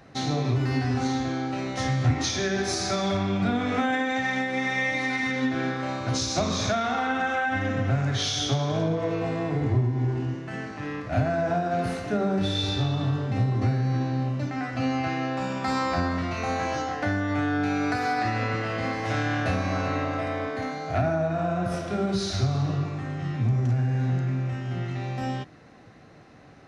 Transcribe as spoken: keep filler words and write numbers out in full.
Sunshine I saw after summer rain. After summer